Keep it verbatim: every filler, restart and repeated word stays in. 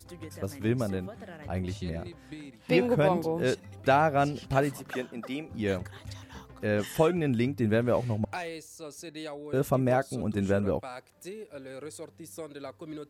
Was will man denn eigentlich mehr? Ihr könnt äh, daran partizipieren, indem ihr äh, folgenden Link, den werden wir auch nochmal äh, vermerken und den werden wir auch